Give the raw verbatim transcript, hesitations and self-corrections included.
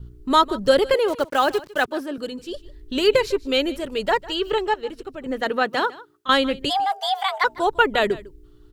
మాకు దొరకని ఒక ప్రాజెక్ట్ ప్రపోజల్ గురించి లీడర్షిప్ మేనేజర్ మీద తీవ్రంగా విరుచుకుపడిన తరువాత ఆయన టీంలో తీవ్రంగా కోప్పడ్డాడు.